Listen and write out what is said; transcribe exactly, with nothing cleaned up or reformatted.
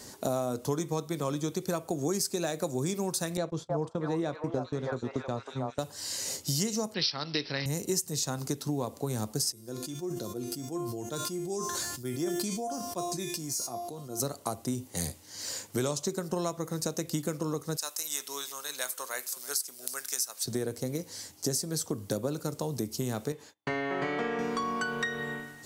थोड़ी बहुत भी नॉलेज होती है, फिर आपको वही स्किल आएगा, वही नोट्स आएंगे, आप उस नोट्स में बजाइए, आपकी गलती होने का बिल्कुल चांस नहीं होता। ये जो आप निशान देख रहे हैं, इस निशान के थ्रू आपको यहाँ पे सिंगल कीबोर्ड, डबल कीबोर्ड, मोटा कीबोर्ड, मीडियम कीबोर्ड और पतली कीज आपको नजर आती हैं। वेलोसिटी कंट्रोल आप रखना चाहते हैं, की कंट्रोल रखना चाहते हैं, ये दो इन्होंने लेफ्ट और राइट फिंगर्स के मूवमेंट के हिसाब से दे रखेंगे। जैसे मैं इसको डबल करता हूँ, देखिए यहाँ पे